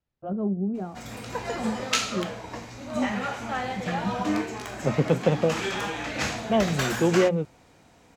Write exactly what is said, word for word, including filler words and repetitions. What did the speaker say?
了个五秒。那你周边的